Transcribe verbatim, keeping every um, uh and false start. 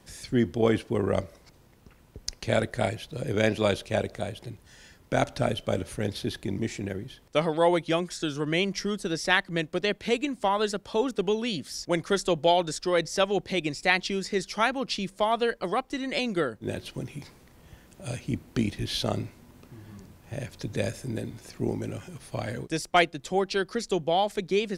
three boys were uh, catechized, uh, evangelized, catechized, and baptized by the Franciscan missionaries. The heroic youngsters remained true to the sacrament, but their pagan fathers opposed the beliefs. When Cristobal destroyed several pagan statues, his tribal chief father erupted in anger. And that's when he uh, he beat his son half to death and then threw him in a, a fire. Despite the torture, Cristobal forgave his